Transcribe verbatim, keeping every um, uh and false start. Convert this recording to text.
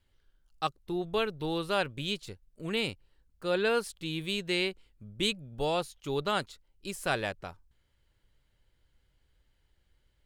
अक्तूबर दो ज्हार बीह् च, उ'नें कलर्स टीवी दे बिग बॉस चौदां च हिस्सा लैता।